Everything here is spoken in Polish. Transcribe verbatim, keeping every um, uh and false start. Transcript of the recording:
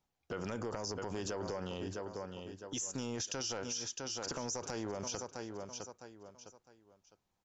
Pewnego razu powiedział do niej, istnieje jeszcze rzecz, którą zataiłem przed